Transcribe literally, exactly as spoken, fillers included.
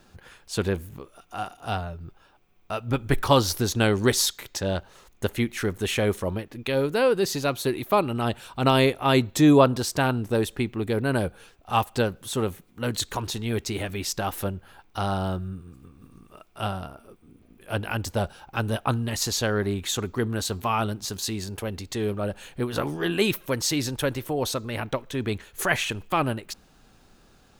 sort of uh, um, uh, but because there's no risk to the future of the show from it, go, no, this is absolutely fun. And I and I, I do understand those people who go, no, no, after sort of loads of continuity heavy stuff and um uh and and the and the unnecessarily sort of grimness and violence of season twenty-two, and like, it was a relief when season twenty-four suddenly had Doctor Who being fresh and fun and ex-